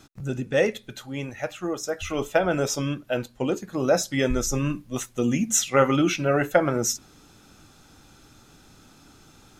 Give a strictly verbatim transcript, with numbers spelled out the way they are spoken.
The debate between heterosexual feminism and political lesbianism with the Leeds revolutionary feminists.